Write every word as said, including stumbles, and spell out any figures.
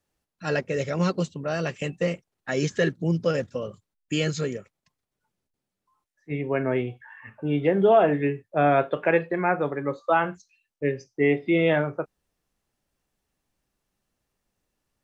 a la que dejamos acostumbrada a la gente, ahí está el punto de todo, pienso yo. Sí, bueno, y, y yendo al, a tocar el tema sobre los fans, este, sí,